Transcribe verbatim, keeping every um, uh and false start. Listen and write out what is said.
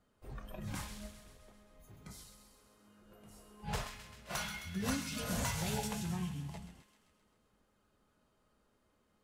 Blue team slain the dragon.